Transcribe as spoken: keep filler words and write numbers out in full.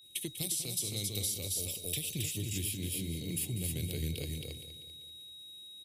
gepasst hat, sondern dass das technisch wirklich ein Fundament dahinter hat.